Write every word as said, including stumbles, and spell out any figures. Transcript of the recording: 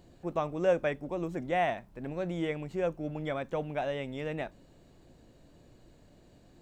กูตอนกูเลิกไปกูก็รู้สึกแย่แต่มึงก็ดีเองมึงเชื่อกูมึงอย่ามาจมกับอะไรอย่างนี้เลยเนี่ย